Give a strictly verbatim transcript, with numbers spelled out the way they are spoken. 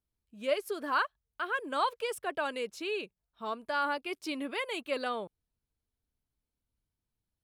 यै सुधा, अहाँ नब केश कटौने छी! हम तऽ अहाँकेँ चिन्हबे नहि कयलहुँ!